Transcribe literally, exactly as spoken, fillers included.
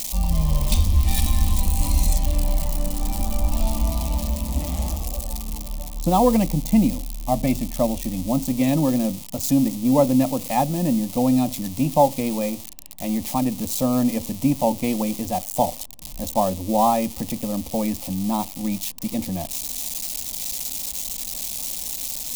So now we're going to continue our basic troubleshooting. Once again, we're going to assume that you are the network admin and you're going out to your default gateway and you're trying to discern if the default gateway is at fault as far as why particular employees cannot reach the internet.